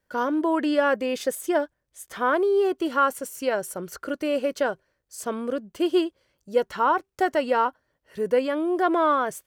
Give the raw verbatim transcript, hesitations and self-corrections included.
काम्बोडियादेशस्य स्थानीयेतिहासस्य, संस्कृतेः च समृद्धिः यथार्थतया हृदयङ्गमा अस्ति।